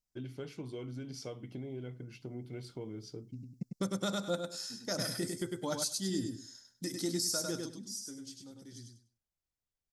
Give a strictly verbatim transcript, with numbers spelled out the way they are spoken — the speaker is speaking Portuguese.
Ele fecha os olhos e ele sabe que nem ele acredita muito nesse rolê, sabe? Cara, eu acho que, que ele sabe a todo instante que não acredita.